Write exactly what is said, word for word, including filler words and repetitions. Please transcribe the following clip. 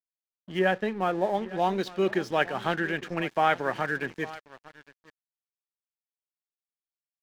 Yeah, I think my long, longest book is like one hundred twenty-five or one hundred fifty.